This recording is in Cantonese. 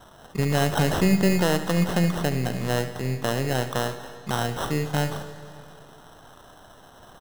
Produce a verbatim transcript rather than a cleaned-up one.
原來頭先經過公稱姓名嘅戰隊有個賣書仔